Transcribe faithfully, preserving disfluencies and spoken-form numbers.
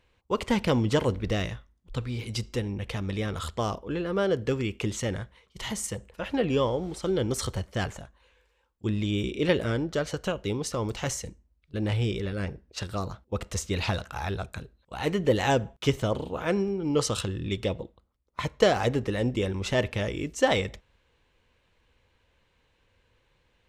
وقتها كان مجرد بداية، وطبيعي جدا انه كان مليان اخطاء، وللامانة الدوري كل سنة يتحسن. فاحنا اليوم وصلنا النسخة الثالثة، واللي الى الان جالسة تعطي مستوى متحسن، لانها هي الى الان شغالة وقت تسجيل الحلقة على الاقل. وعدد الالعاب كثر عن النسخ اللي قبل، حتى عدد الاندية المشاركة يتزايد.